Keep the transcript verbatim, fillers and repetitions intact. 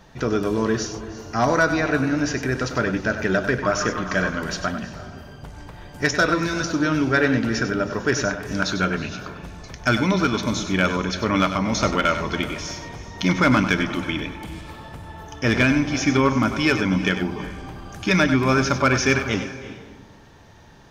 de Dolores, ahora había reuniones secretas para evitar que la Pepa se aplicara en Nueva España. Estas reuniones tuvieron lugar en la iglesia de la Profesa, en la Ciudad de México. Algunos de los conspiradores fueron la famosa Güera Rodríguez, quien fue amante de Iturbide, el gran inquisidor Matías de Monteagudo, quien ayudó a desaparecer el